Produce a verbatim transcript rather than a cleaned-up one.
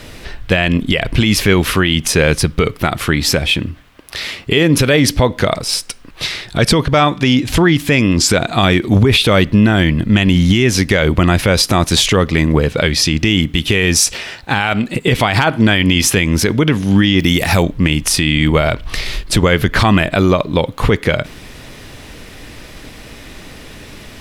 then yeah, please feel free to, to book that free session. In today's podcast, I talk about the three things that I wished I'd known many years ago when I first started struggling with O C D, because um, if I had known these things, it would have really helped me to uh, to overcome it a lot, lot quicker.